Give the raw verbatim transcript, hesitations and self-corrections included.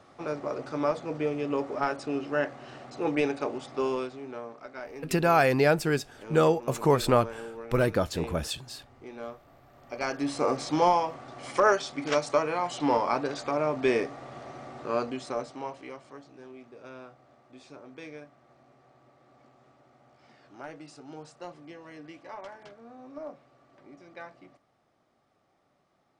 That's about to come out. It's going to be on your local iTunes rack. It's going to be in a couple stores, you know. I got Did I? And the answer is no, of course not. But I got some questions. You know, I got to do something small first because I started out small. I didn't start out big. So I'll do something small for y'all first and then we uh, do something bigger. Might be some more stuff getting ready to leak out. I don't know. You just got to keep